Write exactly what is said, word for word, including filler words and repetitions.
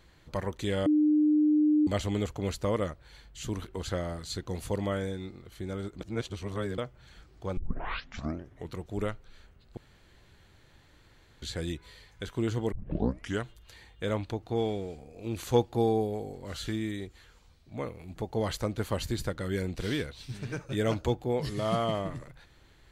parroquia, más o menos como está ahora, surge, o sea, se conforma en finales de estos cuando otro cura allí. Es curioso porque era un poco un foco así, bueno, un poco bastante fascista que había entre vías, y era un poco la